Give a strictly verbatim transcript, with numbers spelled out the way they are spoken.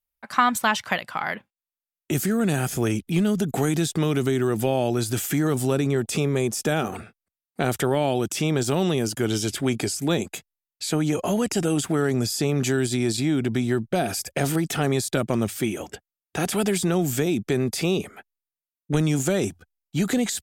com slash credit card. If you're an athlete, you know the greatest motivator of all is the fear of letting your teammates down. After all, a team is only as good as its weakest link. So you owe it to those wearing the same jersey as you to be your best every time you step on the field. That's why there's no vape in team. When you vape, you can express